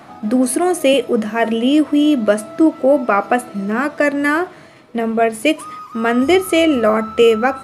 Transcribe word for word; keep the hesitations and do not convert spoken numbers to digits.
दूसरों से उधार ली हुई वस्तु को वापस ना करना। नंबर सिक्स, मंदिर से लौटते वक्त